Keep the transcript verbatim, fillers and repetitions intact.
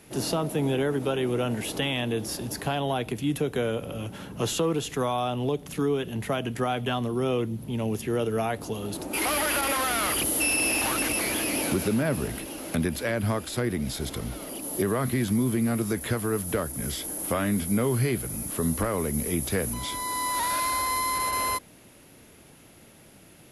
It's something that everybody would understand. It's it's kind of like if you took a, a, a soda straw and looked through it and tried to drive down the road, you know, with your other eye closed. Movers on the road. With the Maverick and its ad hoc sighting system, Iraqis moving under the cover of darkness find no haven from prowling A tens.